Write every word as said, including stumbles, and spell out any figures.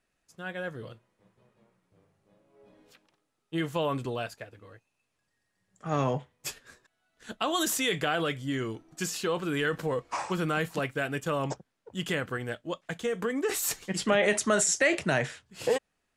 So now I got everyone. You fall under the last category. Oh. I want to see a guy like you just show up at the airport with a knife like that, and they tell him, "You can't bring that." What? I can't bring this? It's my it's my steak knife.